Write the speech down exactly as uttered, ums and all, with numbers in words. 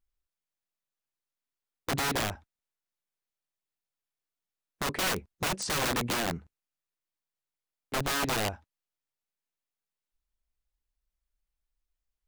Data. Okay, let's say it again. Data.